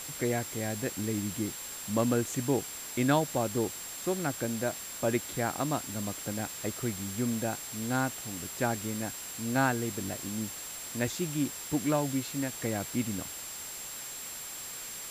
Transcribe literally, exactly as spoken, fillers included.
ꯀꯌꯥ ꯀꯌꯥꯗ ꯂꯩꯔꯤꯒꯦ ꯃꯃꯜꯁꯤꯕꯨ ꯏꯅꯥꯎꯄꯥꯗꯣ ꯁꯣꯝ ꯅꯥꯀꯟꯗ ꯄꯔꯤꯈ꯭ꯌꯥ ꯑꯃ ꯉꯃꯛꯇꯅ ꯑꯩꯈꯣꯏꯒꯤ ꯌꯨꯝꯗ ꯉꯥ ꯊꯣꯡꯕ ꯆꯥꯒꯦꯅ ꯉꯥ ꯂꯩꯕ ꯂꯥꯛꯏꯅꯤ ꯉꯁꯤꯒꯤ ꯄꯨꯛꯂꯥꯎꯕꯤꯁꯤꯅ ꯀꯌꯥ ꯄꯤꯔꯤꯅꯣ꯫